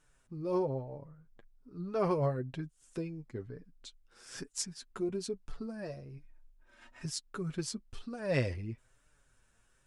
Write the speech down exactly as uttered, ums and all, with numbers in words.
Lord, Lord, to think of it. It's as good as a play. As good as a play.